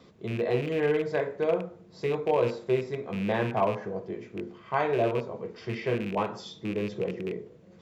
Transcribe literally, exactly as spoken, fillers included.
In the engineering sector, Singapore is facing a manpower shortage with high levels of attrition once students graduate.